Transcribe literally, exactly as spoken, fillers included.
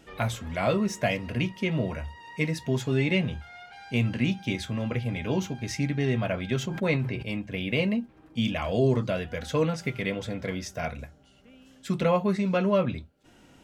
A su lado está Enrique Mora, el esposo de Irene. Enrique es un hombre generoso que sirve de maravilloso puente entre Irene y la horda de personas que queremos entrevistarla. Su trabajo es invaluable.